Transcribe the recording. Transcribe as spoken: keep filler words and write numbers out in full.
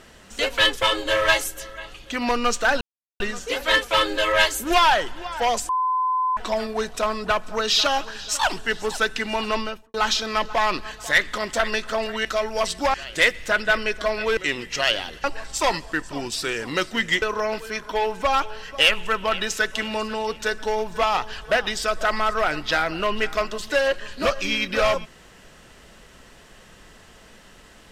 Different from the rest. Kimono style is different from the rest. Why? First come with under pressure. Some people say kimono me flashing upon. Second time me come with call was go. Third time that me come with him trial. Some people say make we get run fi cover. Everybody say kimono take over. But this time around Jah no me come to stay. No idiot.